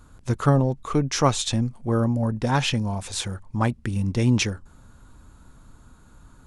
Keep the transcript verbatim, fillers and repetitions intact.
The colonel could trust him where a more dashing officer might be in danger.